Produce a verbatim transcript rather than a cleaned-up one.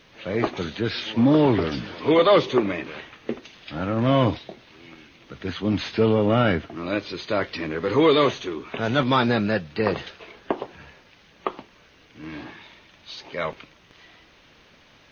Place was just smoldering. Who are those two men? I don't know. But this one's still alive. Well, that's the stock tender. But who are those two? Uh, never mind them. They're dead. Uh, scalp.